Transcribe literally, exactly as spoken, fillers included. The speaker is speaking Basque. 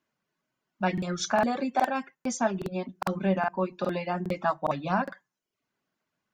Baina euskal herritarrak ez al ginen aurrerakoi, tolerante eta guayak?